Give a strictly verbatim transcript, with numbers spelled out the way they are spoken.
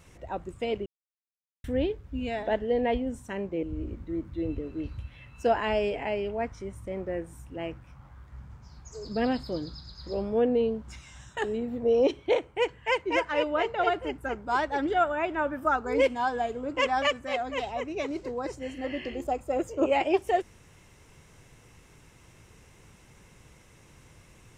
I'll be fairly free. Yeah. But then I use Sunday do it during the week. So I I watch EastEnders like marathon from morning to evening. Yeah, I wonder what it's about. I'm sure right now people are going to now like look it up to say, okay, I think I need to watch this maybe to be successful. Yeah, it's a